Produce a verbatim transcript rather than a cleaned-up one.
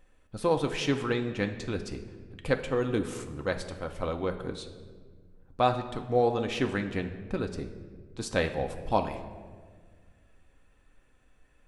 a sort of shivering gentility that kept her aloof from the rest of her fellow workers. But it took more than a shivering gentility to stave off Polly.